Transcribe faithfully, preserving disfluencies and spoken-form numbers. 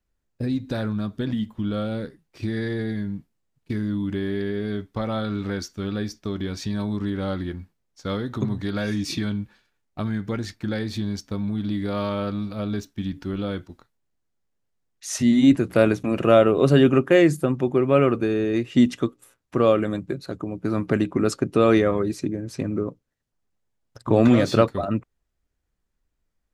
editar una película que, que dure para el resto de la historia sin aburrir a alguien, ¿sabe? Como que la edición, a mí me parece que la edición está muy ligada al, al espíritu de la época. Sí, total, es muy raro. O sea, yo creo que ahí está un poco el valor de Hitchcock, probablemente. O sea, como que son películas que todavía hoy siguen siendo Un como muy clásico. atrapantes.